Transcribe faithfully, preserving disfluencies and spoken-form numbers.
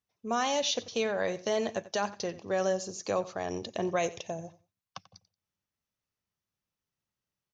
Maya Shapiro then abducted Reliz's girlfriend and raped her.